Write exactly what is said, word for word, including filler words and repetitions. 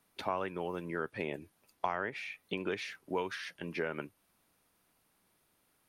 entirely Northern European: Irish, English, Welsh and German.